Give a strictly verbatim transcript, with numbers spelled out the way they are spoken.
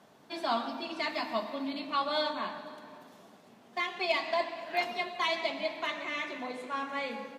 ที่สองคุณที่ชัดอยากขอบคุณยูนิพาวเวอร์ค่ะตั้งปีอัดเรียนยำไตแต่เรียนปัญหาจะมวยสมาร์ท